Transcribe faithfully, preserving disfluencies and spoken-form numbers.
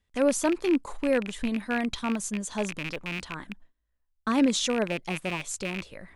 There was something queer between her and Thomason's husband at one time. I am as sure of it as that I stand here.